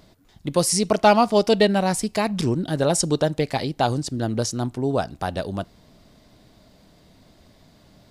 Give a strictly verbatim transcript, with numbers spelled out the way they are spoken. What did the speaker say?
Di posisi pertama, foto dan narasi Kadrun adalah sebutan P K I tahun sembilan belas enam puluhan pada umat